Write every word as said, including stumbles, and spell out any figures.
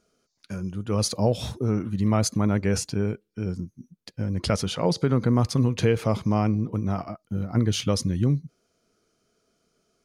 Du, du hast auch, wie die meisten meiner Gäste, eine klassische Ausbildung gemacht zum Hotelfachmann und eine angeschlossene Jung-